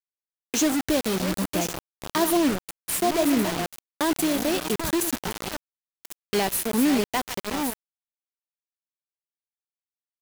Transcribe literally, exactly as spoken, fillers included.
Je vous paierai l'hypothèque avant l'eau, foi d'animal, intérêt et principal. La formule est pas très grande.